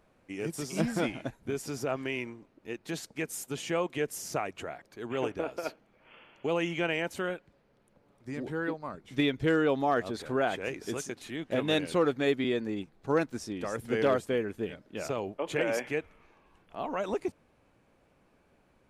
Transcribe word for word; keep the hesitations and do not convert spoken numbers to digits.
It's, it's easy. This is, I mean, it just gets, the show gets sidetracked. It really does. Willie, you going to answer it? The Imperial March. The Imperial March okay. is correct. Chase, look at you. And then in. sort of maybe in the parentheses, Darth the Vader. Darth Vader theme. Yeah. Yeah. So, okay. Chase, get – all right, look at